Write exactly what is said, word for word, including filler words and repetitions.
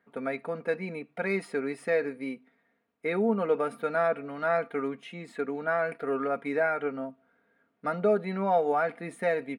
Ma i contadini presero i servi e uno lo bastonarono, un altro lo uccisero, un altro lo lapidarono. Mandò di nuovo altri servi